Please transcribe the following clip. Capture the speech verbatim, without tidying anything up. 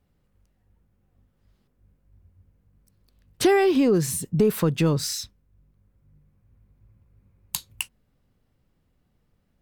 Terre Hills dey for Jos.